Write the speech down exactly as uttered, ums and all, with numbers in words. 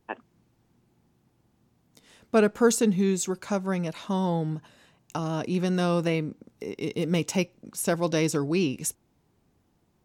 But a person who's recovering at home, uh, even though they it, it may take several days or weeks,